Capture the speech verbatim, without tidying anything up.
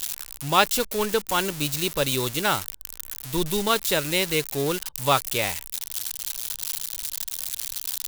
मच्छकुंड पन-बिजली परियोजना दुदुमा झरने दे कोल वाक्या ऐ।